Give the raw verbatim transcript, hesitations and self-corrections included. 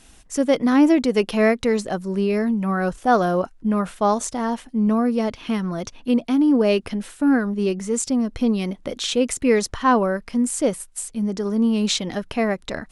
so that neither do the characters of Lear, nor Othello, nor Falstaff, nor yet Hamlet in any way confirm the existing opinion that Shakespeare's power consists in the delineation of character.